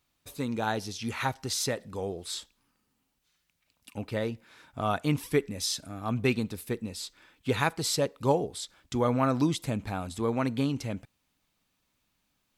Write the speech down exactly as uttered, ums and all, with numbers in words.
thing, guys, is you have to set goals. Okay? Uh, in fitness, uh, I'm big into fitness. You have to set goals. Do I want to lose ten pounds? Do I want to gain ten pounds?